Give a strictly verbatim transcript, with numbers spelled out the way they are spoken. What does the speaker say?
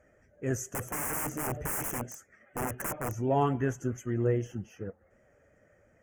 is the fundraising patience in a couple's long-distance relationship.